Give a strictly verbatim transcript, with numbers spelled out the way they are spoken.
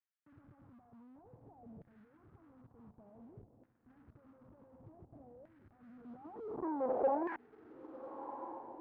Mas como oferecer para ele as melhores